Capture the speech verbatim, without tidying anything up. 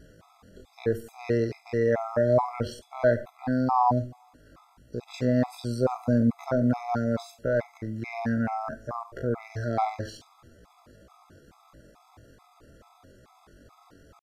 If they, they are out of spec now, the chances of them coming out of spec again are, are pretty high.